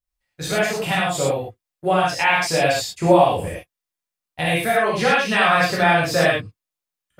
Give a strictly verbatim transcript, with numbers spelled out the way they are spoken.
The special counsel wants access to all of it. And a federal judge now has come out and said,